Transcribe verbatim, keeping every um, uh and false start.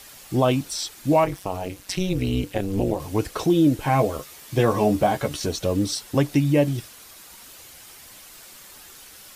lights, Wi-Fi, T V, and more with clean power. Their home backup systems, like the Yeti